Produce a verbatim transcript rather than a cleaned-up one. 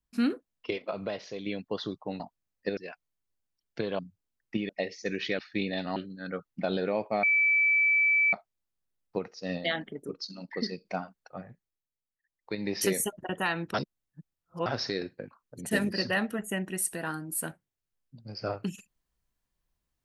Mhm. che vabbè sei lì un po' sul confine, però dire essere usciti alla fine no, dall'Europa E forse, anche tu. forse non così tanto. eh. Quindi C'è sì. sempre tempo. Ah, ah, sì, è vero, è Sempre verissimo. tempo e sempre speranza. Esatto.